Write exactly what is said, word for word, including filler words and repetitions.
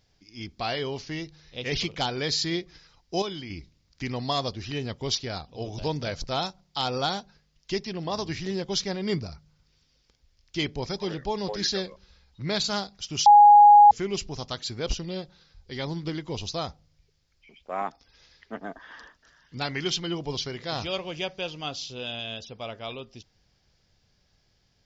η ΠΑΕ Όφη έχει, έχει καλέσει όλη την ομάδα του χίλια εννιακόσια ογδόντα επτά αλλά και την ομάδα του χίλια εννιακόσια ενενήντα. Και υποθέτω Ωραία, λοιπόν ότι είσαι καλό. μέσα στους φίλους που θα ταξιδέψουν για να δουν τον τελικό, σωστά? Σωστά. Να μιλήσουμε λίγο ποδοσφαιρικά. Γιώργο, για πες μας, σε παρακαλώ, τις